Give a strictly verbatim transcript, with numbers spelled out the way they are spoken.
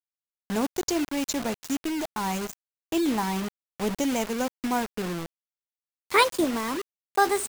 Note the temperature by keeping the eyes in line with the level of mercury. Thank you, ma'am, for this